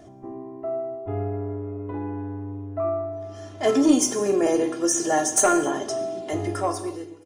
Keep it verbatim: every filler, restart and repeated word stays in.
At least we made it with the last sunlight, and because we didn't